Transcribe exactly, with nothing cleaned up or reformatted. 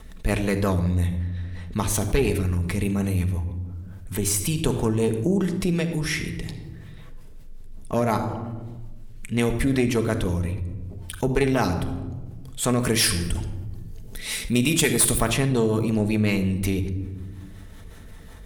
per le donne, ma sapevano che rimanevo, vestito con le ultime uscite. Ora ne ho più dei giocatori, ho brillato, sono cresciuto. Mi dice che sto facendo i movimenti